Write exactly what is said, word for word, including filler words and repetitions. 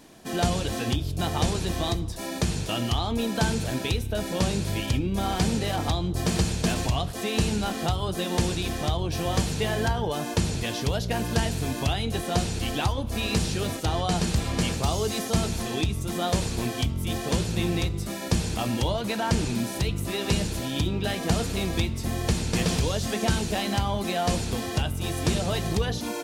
Blau, dass er nicht nach Hause fand. Da nahm ihn dann sein bester Freund wie immer an der Hand. Er brachte ihn nach Hause, wo die Frau schon auf der Lauer. Der schorsch ganz leid zum Freunde sagt, ich glaub, die ist schon sauer. Die Frau, die sagt, so ist es auch und gibt sich trotzdem nicht. Am Morgen dann um sechs Uhr wird sie ihn gleich aus dem Bett. Der Schorsch bekam kein Auge auf, doch das ist ihr heut wurscht.